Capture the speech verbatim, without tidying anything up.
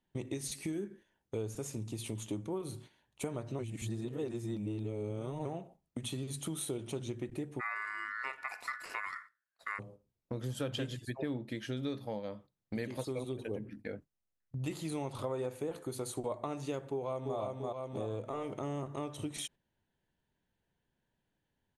Mais est-ce que, euh, ça c'est une question que je te pose, tu vois, maintenant, je je suis des élèves, les, les, les gens utilisent tous euh, ChatGPT pour... Donc que ce soit Dès qu'ils ChatGPT ont ou quelque chose d'autre en vrai. Mais quelque chose principalement d'autre, ouais. ChatGPT, ouais. Dès qu'ils ont un travail à faire, que ça soit un diaporama, euh, un, un, un truc